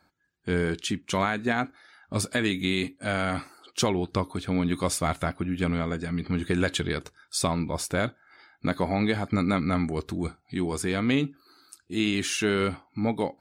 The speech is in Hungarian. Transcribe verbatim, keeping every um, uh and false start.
chip családját, az eléggé csalódtak, hogyha mondjuk azt várták, hogy ugyanolyan legyen, mint mondjuk egy lecserélt Sound Blasternek a hangja, hát nem, nem, nem volt túl jó az élmény, és maga